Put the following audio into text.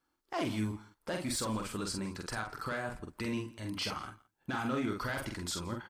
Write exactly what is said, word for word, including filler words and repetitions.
Hey you, thank you so much for listening to Tap the Craft with Denny and John. Now I know you're a crafty consumer,